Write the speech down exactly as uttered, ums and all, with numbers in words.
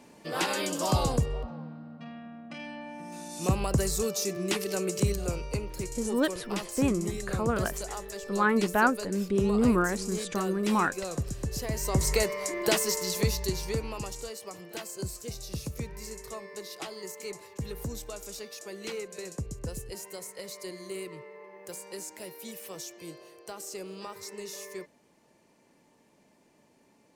Nein, Raum. His lips were thin and colorless, the lines about them being numerous and strongly marked.